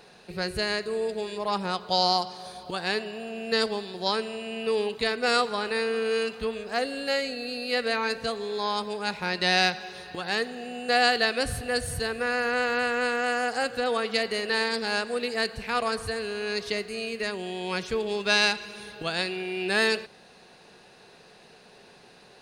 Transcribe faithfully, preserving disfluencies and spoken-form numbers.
فزادوهم رهقا وأنهم ظنوا كما ظننتم أن لن يبعث الله أحدا وأنا لمسنا السماء فوجدناها ملئت حرسا شديدا وشهبا وأنا